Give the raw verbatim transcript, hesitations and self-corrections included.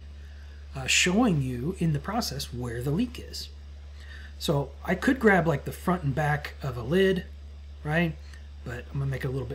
uh, showing you in the process where the leak is. So I could grab like the front and back of a lid, right? But I'm gonna make it a little bit